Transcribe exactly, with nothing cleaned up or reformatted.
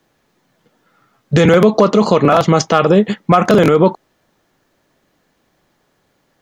De nuevo cuatro jornadas más tarde, marca de nuevo